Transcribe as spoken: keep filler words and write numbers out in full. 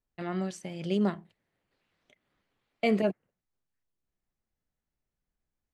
llamamos eh, Lima. Entonces,